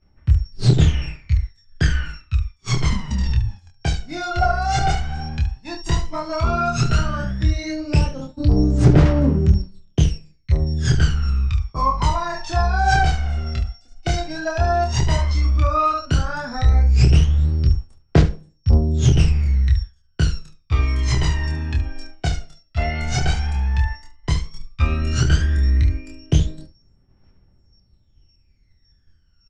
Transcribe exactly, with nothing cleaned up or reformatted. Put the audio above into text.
You love, you took my love, now I feel like a fool. Oh, how I tried to give you love, but you broke my heart.